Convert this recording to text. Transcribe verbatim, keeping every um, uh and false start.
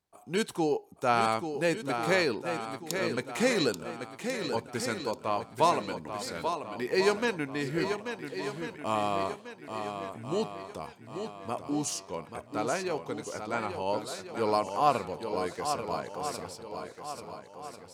nyt kun tämä Nate McKaylen otti sen tota, valmennuksen, niin ei ole mennyt niin hyvin. Uh, uh, mutta uh, mä uskon, että tällainen joukko niin kuin Atlanta Hawks, jolla on arvot oikeassa paikassa,